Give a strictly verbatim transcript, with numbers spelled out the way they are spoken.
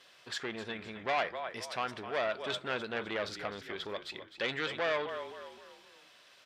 the screen you're thinking, right, it's time to work, just know that nobody else is coming through, it's all up to you. Dangerous world!